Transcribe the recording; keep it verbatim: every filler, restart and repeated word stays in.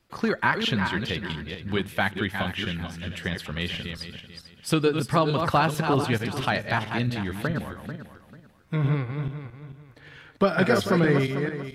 clear actions you're taking with factory functions and transformations. So the, the problem with classical is you have to tie it back into your framework. Mm-hmm. But I guess from a